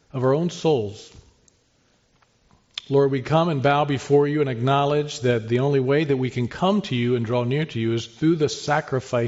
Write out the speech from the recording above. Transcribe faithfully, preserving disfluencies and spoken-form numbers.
of our own souls. Lord, we come and bow before you and acknowledge that the only way that we can come to you and draw near to you is through the sacrifice